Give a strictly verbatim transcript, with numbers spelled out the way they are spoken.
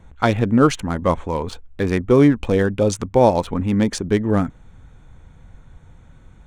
I had nursed my buffaloes, as a billiard player does the balls when he makes a big run.